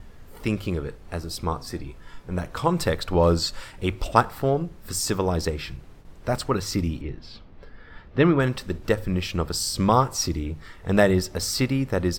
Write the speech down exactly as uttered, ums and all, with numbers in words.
thinking of it as a smart city. And that context was a platform for civilization. That's what a city is. Then we went into the definition of a smart city, and that is a city that is